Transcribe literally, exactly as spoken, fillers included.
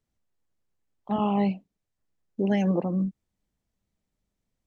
Ai, lembro-me.